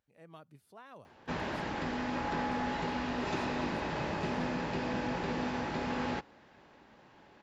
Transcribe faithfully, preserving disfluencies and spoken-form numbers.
It might be flour.